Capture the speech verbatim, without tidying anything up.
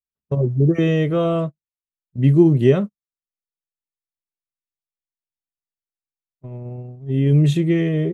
어 노래가 미국이야? 어 이 음식의